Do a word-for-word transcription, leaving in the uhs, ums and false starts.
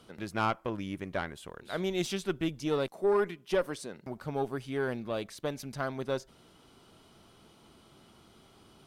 does not believe in dinosaurs. I mean, it's just a big deal. Like, Cord Jefferson would come over here and, like, spend some time with us.